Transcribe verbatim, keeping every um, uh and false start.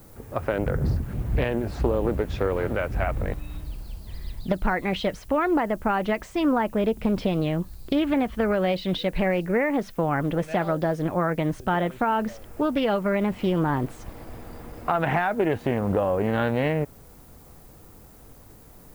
offenders. And slowly but surely that's happening. The partnerships formed by the project seem likely to continue, even if the relationship Harry Greer has formed with several dozen Oregon spotted frogs will be over in a few months. I'm happy to see him go, you know what I mean?